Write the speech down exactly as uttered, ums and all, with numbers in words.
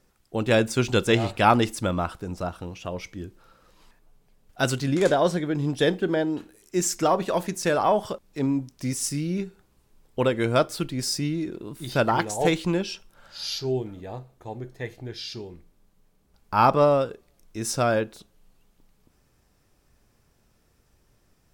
und ja inzwischen tatsächlich ja. gar nichts mehr macht in Sachen Schauspiel. Also die Liga der außergewöhnlichen Gentlemen ist, glaube ich, offiziell auch im D C oder gehört zu D C ich verlagstechnisch. Schon, ja. Comic-technisch schon. Aber ist halt